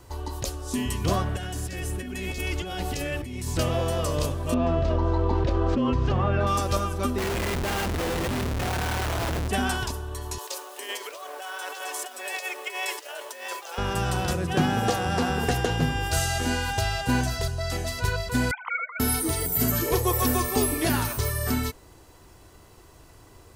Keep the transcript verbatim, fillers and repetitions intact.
Si notas este brillo aquí en mis ojos, son solo dos gotitas de cancha que brotan al saber que ya te marchas. ¡Cumbia!